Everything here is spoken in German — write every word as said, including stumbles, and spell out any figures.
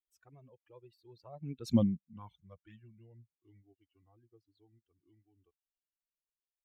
Das kann man auch, glaube ich, so sagen, dass man nach einer B-Junioren irgendwo Regionalliga-Saison dann irgendwo in der